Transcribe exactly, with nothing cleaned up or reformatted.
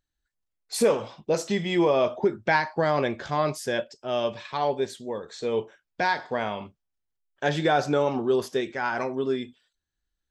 So let's give you a quick background and concept of how this works. So background, as you guys know, I'm a real estate guy. I don't really